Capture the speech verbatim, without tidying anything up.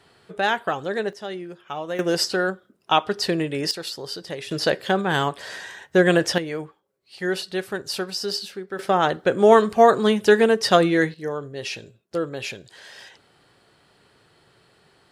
background. They're going to tell you how they list their opportunities, their solicitations that come out. They're going to tell you, here's different services we provide. But more importantly, they're going to tell you your mission, their mission.